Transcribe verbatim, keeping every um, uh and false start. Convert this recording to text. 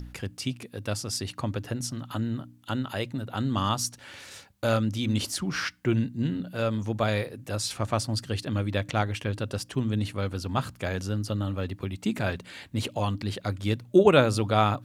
Kritik, dass es sich Kompetenzen an, aneignet, anmaßt, ähm, die ihm nicht zustünden, ähm, wobei das Verfassungsgericht immer wieder klargestellt hat, das tun wir nicht, weil wir so machtgeil sind, sondern weil die Politik halt nicht ordentlich agiert oder sogar